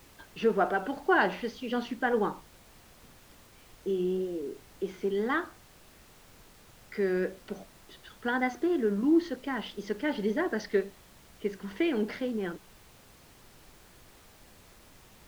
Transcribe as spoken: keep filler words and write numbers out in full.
Je vois pas pourquoi, je suis, j'en suis pas loin. Et, et c'est là que, pour, pour plein d'aspects, le loup se cache. Il se cache déjà parce que, qu'est-ce qu'on fait? On crée une,